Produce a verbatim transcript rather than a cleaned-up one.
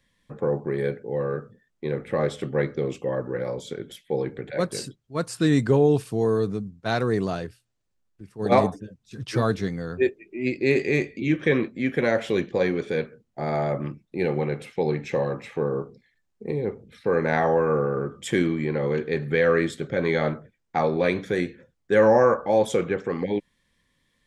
appropriate or, you know, tries to break those guardrails, it's fully protected. What's what's the goal for the battery life before well, it needs charging? Or it, it, it, you can you can actually play with it, um, you know, when it's fully charged for you know, for an hour or two. You know, it, it varies depending on how lengthy. There are also different modes